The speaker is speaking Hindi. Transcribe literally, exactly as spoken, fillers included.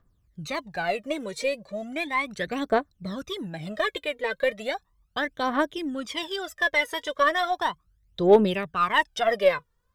जब गाइड ने मुझे एक घूमने लायक जगह का बहुत ही महंगा टिकट लाकर दिया और कहा कि मुझे ही उसका पैसा चुकाना होगा तो मेरा पारा चढ़ गया।